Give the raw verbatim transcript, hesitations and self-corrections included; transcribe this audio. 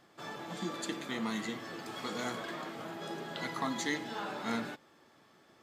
Nothing particularly amazing, but they're, they're crunchy and